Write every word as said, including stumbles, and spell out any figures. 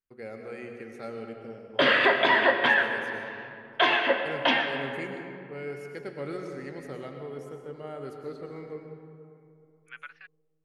Quedando ahí, quién sabe ahorita dónde estaría haciendo. Pero, pero en fin, pues, ¿qué te parece si seguimos hablando de este tema después, Fernando? Me parece